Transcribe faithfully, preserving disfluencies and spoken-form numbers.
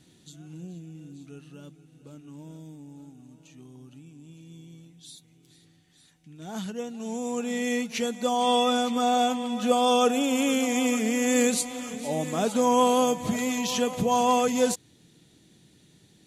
نور ربنا جاری است، نهر نوری که دائما جاری است، آمد و پیش پای